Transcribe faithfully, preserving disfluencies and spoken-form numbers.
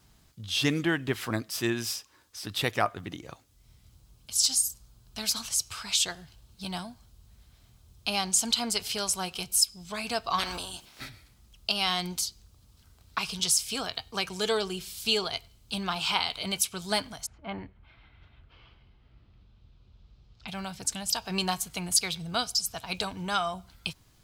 gender differences. So check out the video. It's just, there's all this pressure, you know? And sometimes it feels like it's right up on me. And I can just feel it, like literally feel it in my head. And it's relentless. And I don't know if it's going to stop. I mean, that's the thing that scares me the most, is that I don't know if